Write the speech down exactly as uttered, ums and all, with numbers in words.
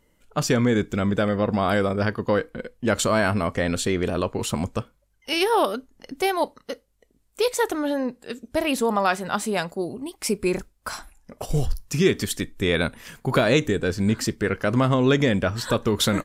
asia mietittynä, mitä me varmaan aiotaan tehdä koko jakso ajan. No okei, no siivilleen lopussa, mutta... Joo, Teemu, tiedätkö sä tämmöisen perisuomalaisen asian kuin niksipirkka? Oh, tietysti tiedän. Kuka ei tietäisi niksipirkkaa? Tämähän on legenda statuksen